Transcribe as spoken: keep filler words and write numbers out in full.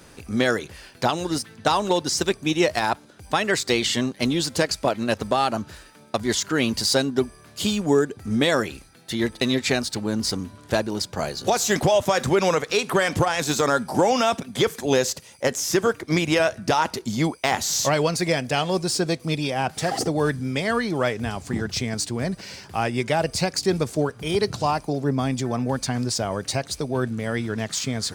Mary. Download, this, download the Civic Media app, find our station, and use the text button at the bottom of your screen to send the keyword Mary to your and your chance to win some fabulous prizes. Plus, you're qualified to win one of eight grand prizes on our grown-up gift list at civic media dot u s. All right, once again, download the Civic Media app. Text the word Mary right now for your chance to win. Uh, you got to text in before eight o'clock. We'll remind you one more time this hour. Text the word Mary, your next chance